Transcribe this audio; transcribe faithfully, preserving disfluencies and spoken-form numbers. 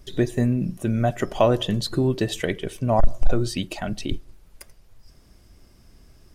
It is within the Metropolitan School District of North Posey County.